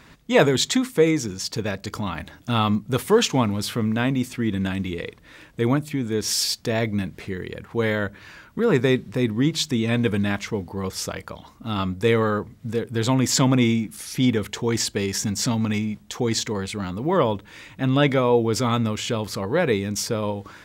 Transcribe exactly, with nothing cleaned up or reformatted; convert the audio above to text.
Yeah, there's two phases to that decline. Um, the first one was from ninety-three to ninety-eight. They went through this stagnant period where really they, they'd reached the end of a natural growth cycle. Um, they were, there, there's only so many feet of toy space in so many toy stores around the world, and Lego was on those shelves already, and so